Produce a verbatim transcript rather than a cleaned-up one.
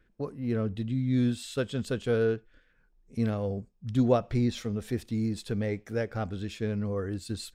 what, you know, did you use such and such a, you know, doo-wop piece from the fifties to make that composition, or is this